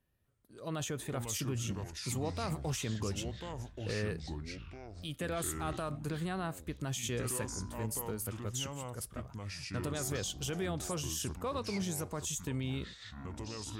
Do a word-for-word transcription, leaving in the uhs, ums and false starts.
Ona się otwiera w trzy godziny. Złota w osiem godzin. I teraz, a ta drewniana w piętnaście sekund, więc to jest akurat szybka sprawa. Natomiast wiesz, żeby ją otworzyć szybko, no to musisz zapłacić tymi